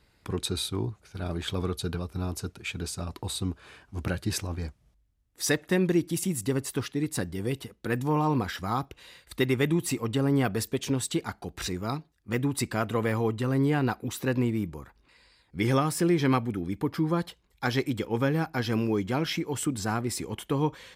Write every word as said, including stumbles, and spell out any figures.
procesu, která vyšla v roce devatenáct set šedesát osm v Bratislavě. V septembri tisícdeväťstoštyridsaťdeväť predvolal ma Šváb, vtedy vedúci oddelenia bezpečnosti a Kopřiva, vedúci kádrového oddelenia na ústredný výbor. Vyhlásili, že ma budú vypočúvať a že ide o veľa a že môj ďalší osud závisí od toho,